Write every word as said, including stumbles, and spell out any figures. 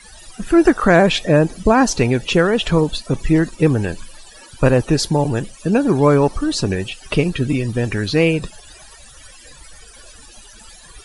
A further crash and blasting of cherished hopes appeared imminent, but at this moment another royal personage came to the inventor's aid.